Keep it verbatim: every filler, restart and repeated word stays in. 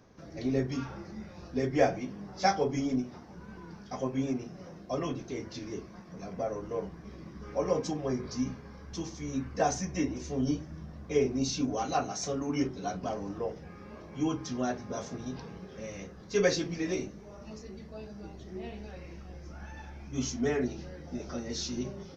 ẹ̀yin lẹ́bí lẹ́bí àbí ṣàkọ́bí yín ni àkọ́bí yín ni ọlọ́run jẹ́ kẹ́ ẹ jèrè ẹ̀ lágbára ọlọ́run ọlọ́run tó mọ ìdí tó fi dá sí dèní fún yín ẹ ní ṣe wàhálà lásán lórí ètò lágbára ọlọ́run yóò dìrún àdìgbà fún yín ẹ ṣé bẹ́ẹ̀ ṣe bí lélẹ̀ bí oṣù mẹ́rin nìkan yẹn ṣe